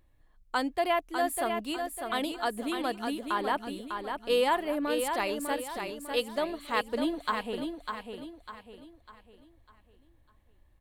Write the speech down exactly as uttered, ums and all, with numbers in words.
अंतऱ्यातलं संगीत आणि अधलीमधली आलापी A R Rahman स्टाईलसारखी एकदम हॅपनिंग आहे.